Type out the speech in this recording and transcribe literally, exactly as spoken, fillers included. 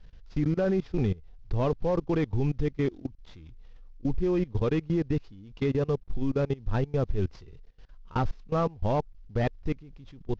চিল্লানি শুনে ধরফর করে ঘুম থেকে উঠছি। উঠে ওই ঘরে গিয়ে দেখি কে যেন ফুলদানি ভাইঙা ফেলছে। আসলাম হক ব্যাগ থেকে কিছু